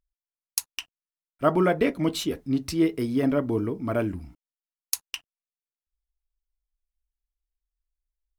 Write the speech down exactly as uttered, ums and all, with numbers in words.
Rabolo adek mochiek nitie e yien rabolo maralum.